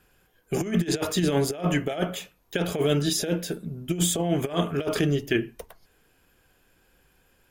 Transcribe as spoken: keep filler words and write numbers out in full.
Rue des Artisans A du Bac, quatre-vingt-dix-sept, deux cent vingt La Trinité